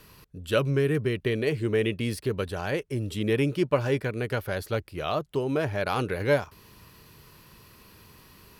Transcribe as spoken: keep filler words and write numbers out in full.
جب میرے بیٹے نے ہیومینٹیز کے بجائے انجینئرنگ کی پڑھائی کرنے کا فیصلہ کیا تو میں حیران رہ گیا۔